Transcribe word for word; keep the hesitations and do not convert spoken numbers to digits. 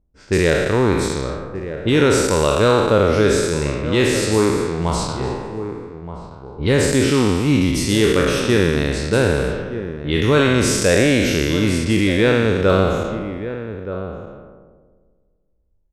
Триароисла и располагал торжественный въезд свой в Москву. Я спешил видеть сие почтенное здание, едва ли не старейшее из деревянных домов.